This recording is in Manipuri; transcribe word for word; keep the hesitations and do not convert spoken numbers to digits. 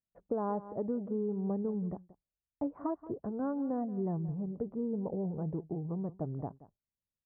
ꯀ꯭ꯂꯥꯁ ꯑꯗꯨꯒꯤ ꯃꯅꯨꯡꯗ ꯑꯩꯍꯥꯛꯀꯤ ꯑꯉꯥꯡꯅ ꯂꯝ ꯍꯦꯟꯕꯒꯤ ꯃꯑꯣꯡ ꯑꯗꯨ ꯎꯕ ꯃꯇꯝꯗ